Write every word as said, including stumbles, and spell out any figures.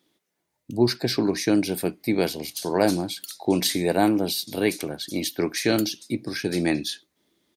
Busca solucions efectives als problemes considerant les regles, instruccions i procediments.